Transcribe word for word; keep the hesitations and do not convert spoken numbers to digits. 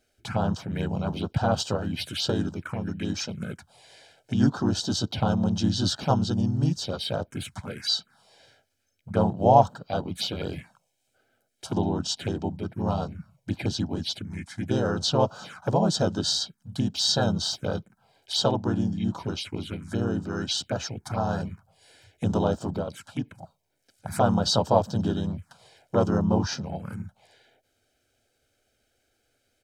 time for me. When I was a pastor, I used to say to the congregation that the Eucharist is a time when Jesus comes and he meets us at this place. Don't walk, I would say, to the Lord's table, but run, because he waits to meet you there. And so I've always had this deep sense that celebrating the Eucharist was a very, very special time in the life of God's people. I find myself often getting rather emotional and